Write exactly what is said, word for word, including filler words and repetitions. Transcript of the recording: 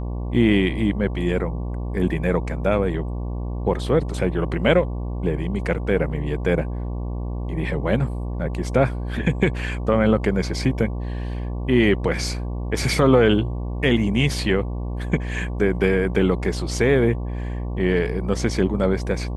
y, y me pidieron el dinero que andaba y yo, por suerte, o sea, yo lo primero le di mi cartera, mi billetera y dije, bueno, aquí está, tomen lo que necesiten. Y pues ese es solo el, el inicio de, de, de lo que sucede. Eh, no sé si alguna vez te has